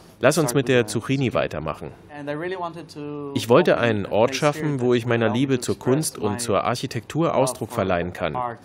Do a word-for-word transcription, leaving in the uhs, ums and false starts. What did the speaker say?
Lass uns mit der Zucchini weitermachen. Ich wollte einen Ort schaffen, wo ich meiner Liebe zur Kunst und zur Architektur Ausdruck verleihen kann.